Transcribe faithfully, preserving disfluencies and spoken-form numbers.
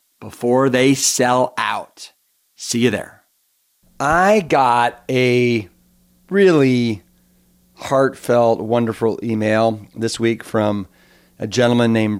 before they sell out. See you there. I got a really heartfelt, wonderful email this week from a gentleman named